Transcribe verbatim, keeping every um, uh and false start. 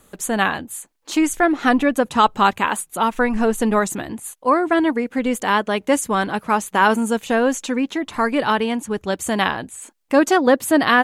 and ads. Choose from hundreds of top podcasts offering host endorsements, or run a reproduced ad like this one across thousands of shows to reach your target audience with Libsyn Ads. Go to libsyn ads